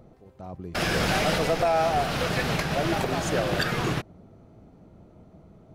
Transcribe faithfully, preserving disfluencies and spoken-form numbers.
Potable. Essa já tá, tá difícil.